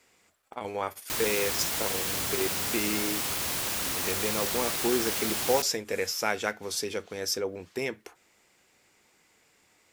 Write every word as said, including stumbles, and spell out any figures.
a uma festa, a um bebê, entendendo? Alguma coisa que ele possa interessar, já que você já conhece ele há algum tempo.